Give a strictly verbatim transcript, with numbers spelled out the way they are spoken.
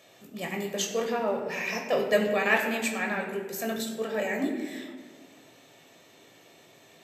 يعني بشكرها حتى قدامكم، انا عارفه ان هي مش معانا على الجروب بس انا بشكرها يعني.